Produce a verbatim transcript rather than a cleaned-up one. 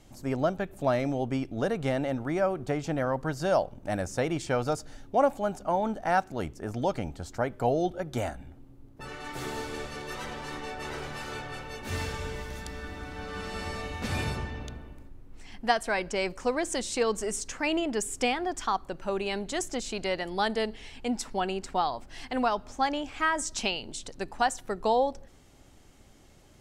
The Olympic flame will be lit again in Rio de Janeiro, Brazil. And as Sadie shows us, one of Flint's own athletes is looking to strike gold again. That's right, Dave. Clarissa Shields is training to stand atop the podium just as she did in London in twenty twelve. And while plenty has changed, the quest for gold